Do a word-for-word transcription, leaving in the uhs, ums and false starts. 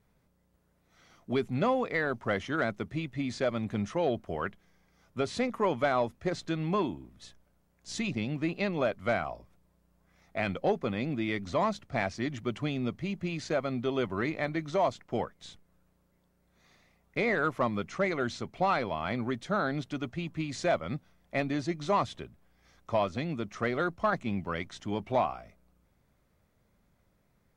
With no air pressure at the P P seven control port, the synchro valve piston moves, seating the inlet valve and opening the exhaust passage between the P P seven delivery and exhaust ports. Air from the trailer supply line returns to the P P seven and is exhausted, causing the trailer parking brakes to apply.